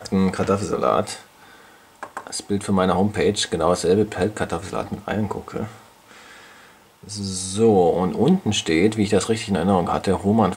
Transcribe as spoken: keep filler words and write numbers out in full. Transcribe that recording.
Ein Kartoffelsalat. Das Bild für meine Homepage, genau dasselbe Peltkartoffelsalat mit Eiergurke. So, und unten steht, wie ich das richtig in Erinnerung hatte, Roman